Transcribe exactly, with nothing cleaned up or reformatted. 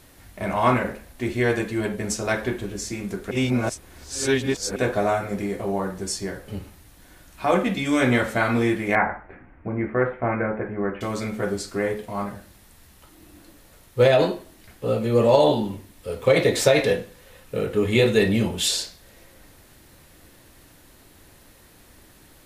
and honored to hear that you had been selected to receive the Prashita Kalanidhi Award this year. How did you and your family react when you first found out that you were chosen for this great honor? Well, uh, we were all uh, quite excited uh, to hear the news.